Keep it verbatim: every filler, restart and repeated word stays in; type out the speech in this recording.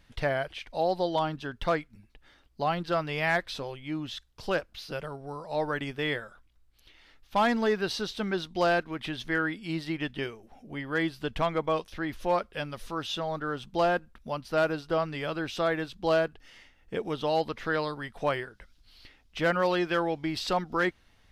attached, all the lines are tightened. Lines on the axle use clips that are, were already there. Finally, the system is bled, which is very easy to do. We raise the tongue about three foot and the first cylinder is bled. Once that is done, the other side is bled. It was all the trailer required. Generally, there will be some brake